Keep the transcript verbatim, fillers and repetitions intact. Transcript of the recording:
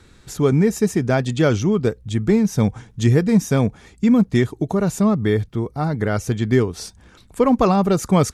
sua necessidade de ajuda, de bênção, de redenção e manter o coração aberto à graça de Deus. Foram palavras com as